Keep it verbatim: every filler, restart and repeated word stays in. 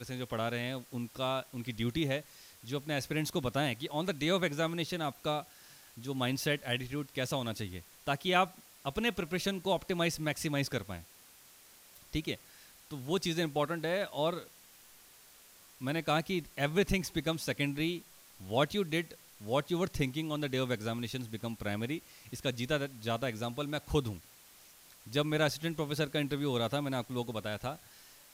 जो पढ़ा रहे हैं उनका उनकी ड्यूटी है जो अपने एस्पिरेंट्स को बताएं कि on the day of examination आपका जो माइंडसेट एटीट्यूड कैसा होना चाहिए ताकि आप अपने प्रिपरेशन को ऑप्टिमाइज मैक्सिमाइज कर पाएँ। ठीक है, तो वो चीज़ें इंपॉर्टेंट है। और मैंने कहा कि everything's become secondary, what you did what you were thinking on the day of examinations become primary. इसका जीता ज़्यादा एग्जाम्पल मैं खुद हूँ। जब मेरा असिस्टेंट प्रोफेसर का इंटरव्यू हो रहा था, मैंने आप लोगों को बताया था